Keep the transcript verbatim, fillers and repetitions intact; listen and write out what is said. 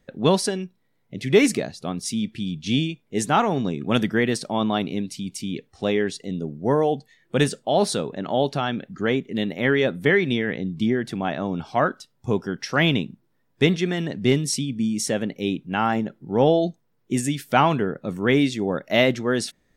Wilson. And today's guest on C P G is not only one of the greatest online M T T players in the world, but is also an all-time great in an area very near and dear to my own heart, poker training. Benjamin Ben C B seven eight nine Roll is the founder of Raise Your Edge, where his